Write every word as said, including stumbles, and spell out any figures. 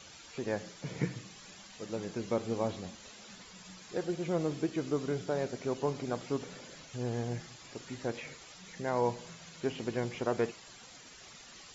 czy nie. Bo dla mnie to jest bardzo ważne. Jakby ktoś miał na zbyciu w dobrym stanie takie oponki naprzód, yy, to pisać śmiało. Jeszcze będziemy przerabiać